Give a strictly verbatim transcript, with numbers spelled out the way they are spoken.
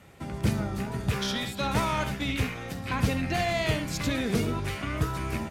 She's the heartbeat I can dance to.